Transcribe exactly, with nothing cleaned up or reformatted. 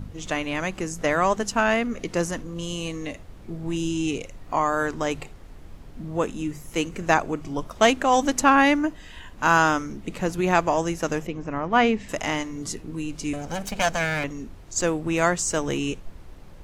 dynamic is there all the time, it doesn't mean we are like what you think that would look like all the time, um, because we have all these other things in our life and we do live together, and so we are silly